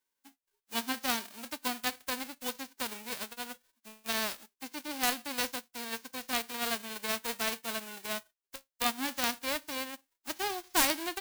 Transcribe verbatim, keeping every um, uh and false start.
वहाँ जाना मतलब कॉन्टैक्ट करने की कोशिश करूँगी। अगर मैं किसी की हेल्प ले सकती हूँ, जैसे कोई साइकिल वाला मिल गया, कोई बाइक वाला मिल गया, तो वहाँ जाके फिर अच्छा साइड में